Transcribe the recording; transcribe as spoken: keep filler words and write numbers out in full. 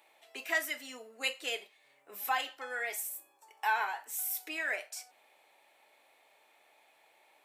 because of you, wicked, viperous uh, spirit.